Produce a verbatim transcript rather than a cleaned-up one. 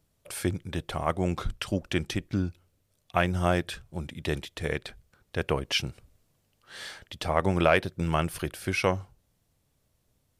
stattfindende Tagung trug den Titel Einheit und Identität der Deutschen. Die Tagung leiteten Manfred Fischer,